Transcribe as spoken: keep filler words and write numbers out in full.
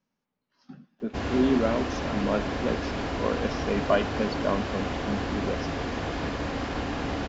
The three routes are multiplexed for a say bytecast down function to the west.